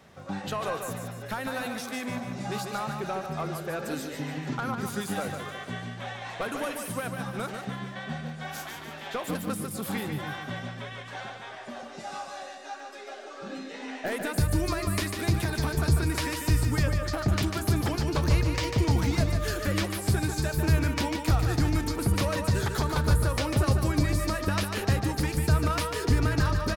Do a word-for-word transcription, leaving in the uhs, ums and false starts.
Shoutouts. Keine Line geschrieben, nicht nachgedacht, alles fertig. Einfach gefreestylt. Weil du wolltest rappen, ne? Ich hoffe, jetzt bist du zufrieden. Ey, dass du meinst, ich bring keine Punchlines, find ich richtig weird. Du bist im Runden doch eben ignoriert. Der Jungs findet Steffen in einem Bunker. Junge, du bist deutsch, komm mal besser runter, obwohl nicht mal das. Ey, du Wichser, Mann, mir mein Abwehr.